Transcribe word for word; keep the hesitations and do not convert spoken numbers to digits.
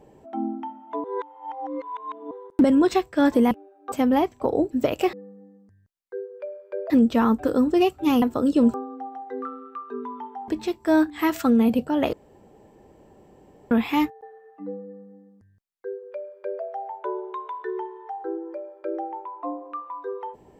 Bên Mood Tracker thì là template cũ, vẽ các hình tròn tương ứng với các ngày, vẫn dùng Bit Tracker. Hai phần này thì có lẽ rồi ha.